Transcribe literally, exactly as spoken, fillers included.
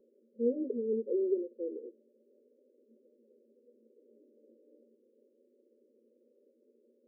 How many times are you going to kill me?